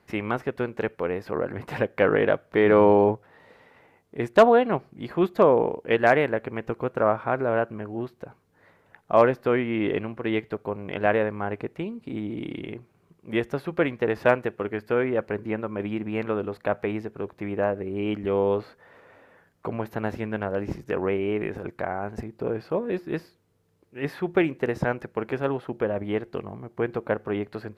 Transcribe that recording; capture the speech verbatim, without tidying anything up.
sí, más que todo entré por eso realmente a la carrera, pero está bueno. Y justo el área en la que me tocó trabajar, la verdad me gusta. Ahora estoy en un proyecto con el área de marketing y, y está súper interesante porque estoy aprendiendo a medir bien lo de los K P Is de productividad de ellos, cómo están haciendo un análisis de redes, alcance y todo eso. Es es es súper interesante porque es algo súper abierto, ¿no? Me pueden tocar proyectos en